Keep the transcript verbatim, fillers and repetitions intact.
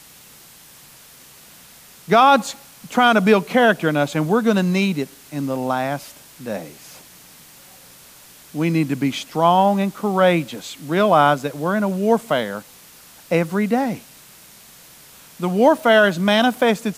God's trying to build character in us, and we're going to need it in the last days. We need to be strong and courageous. Realize that we're in a warfare every day. The warfare has manifested